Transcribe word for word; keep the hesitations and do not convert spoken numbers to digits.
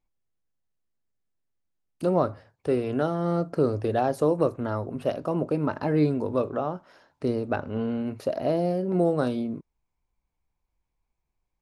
Đúng rồi, thì nó thường thì đa số vật nào cũng sẽ có một cái mã riêng của vật đó, thì bạn sẽ mua ngày